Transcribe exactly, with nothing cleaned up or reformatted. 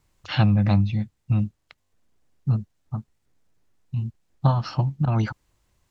看的感觉。嗯嗯好嗯啊好，那我以后。